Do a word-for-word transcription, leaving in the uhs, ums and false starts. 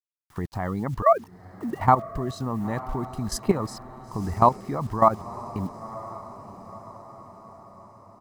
retiring abroad, and how personal networking skills could help you abroad in